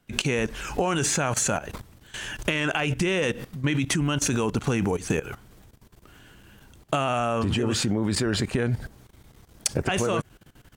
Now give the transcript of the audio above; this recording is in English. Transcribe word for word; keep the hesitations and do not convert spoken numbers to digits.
kid, or on the South Side. And I did, maybe two months ago, at the Playboy Theater. Um, did you ever see movies there as a kid? At the I Playboy? saw